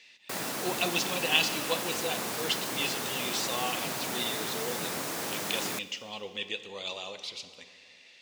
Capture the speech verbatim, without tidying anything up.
Well, I was going to ask you, what was that first musical you saw at three years old? And I'm guessing in Toronto, maybe at the Royal Alex or something.